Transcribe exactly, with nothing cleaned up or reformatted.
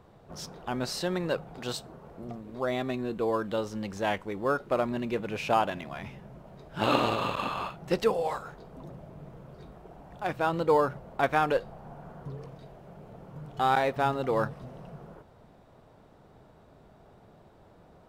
I'm assuming that just ramming the door doesn't exactly work, but I'm gonna give it a shot anyway. The door! I found the door. I found it. I found the door.